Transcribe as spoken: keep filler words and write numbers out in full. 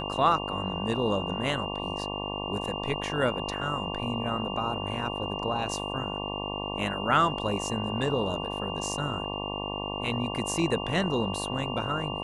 clock on the middle of the mantelpiece with a picture of a town painted on the bottom half of the glass front, and a round place in the middle of it for the sun, and you could see the pendulum swing behind it.